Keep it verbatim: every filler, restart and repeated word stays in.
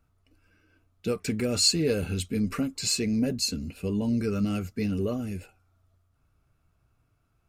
Doctor Garcia has been practicing medicine for longer than I've been alive.